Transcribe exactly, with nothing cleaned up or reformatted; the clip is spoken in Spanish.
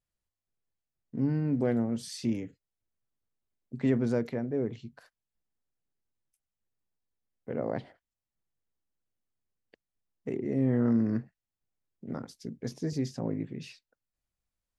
Mm, bueno, sí, que yo pensaba que eran de Bélgica, pero bueno. Em, no, este, este sí está muy difícil.